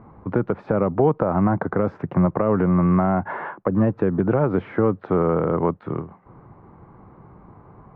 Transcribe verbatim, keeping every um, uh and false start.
Вот эта вся работа, она как раз-таки направлена на поднятие бедра за счет вот